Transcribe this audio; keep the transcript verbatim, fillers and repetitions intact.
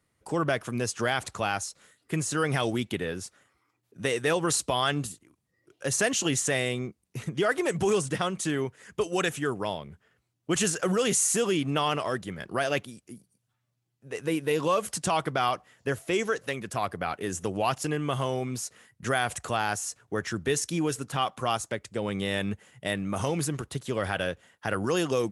quarterback from this draft class, considering how weak it is, they, they'll respond essentially saying the argument boils down to, but what if you're wrong? Which is a really silly non-argument, right? Like they, they love to talk about, their favorite thing to talk about is the Watson and Mahomes draft class, where Trubisky was the top prospect going in, and Mahomes in particular had a had a really low